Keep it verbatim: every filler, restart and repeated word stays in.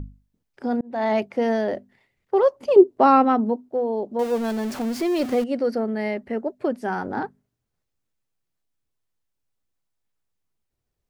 근데 그 프로틴 바만 먹고 먹으면은 점심이 되기도 전에 배고프지 않아?